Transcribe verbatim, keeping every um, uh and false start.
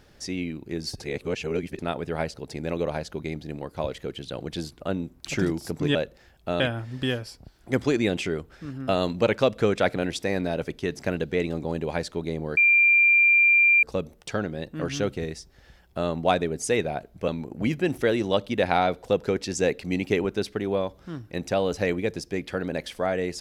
See is say, go show it's not with your high school team. They don't go to high school games anymore. College coaches don't, which is untrue completely. Yeah, but, um, yeah, B S. Completely untrue. Mm-hmm. Um, but a club coach, I can understand that if a kid's kind of debating on going to a high school game or a club tournament mm-hmm. or showcase, um, why they would say that. But um, we've been fairly lucky to have club coaches that communicate with us pretty well hmm. and tell us, hey, we got this big tournament next Friday.